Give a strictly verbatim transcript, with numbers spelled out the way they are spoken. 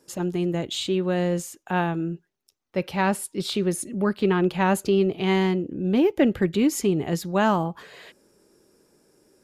something that she was um, the cast. She was working on casting and may have been producing as well.